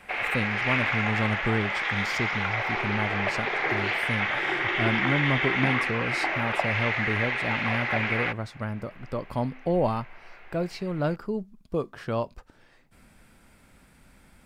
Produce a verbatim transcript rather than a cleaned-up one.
things, one of whom was on a bridge in Sydney, if you can imagine such a thing. Um, remember my book Mentors, How to Help and Be Helped, out now. Go and get it at russell brand dot com, or go to your local bookshop